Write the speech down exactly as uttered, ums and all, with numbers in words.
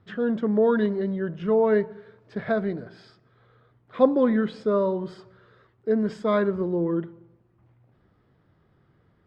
Turn to mourning and your joy to heaviness. Humble yourselves in the sight of the Lord,